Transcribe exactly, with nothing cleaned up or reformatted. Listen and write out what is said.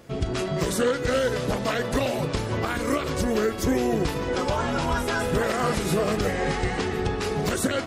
He said, hey, but my God, I run through and through. The one who was a I said,